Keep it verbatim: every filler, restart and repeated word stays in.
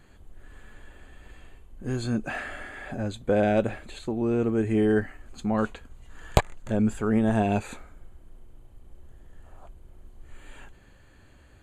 isn't as bad. Just a little bit here. It's marked M three and a half.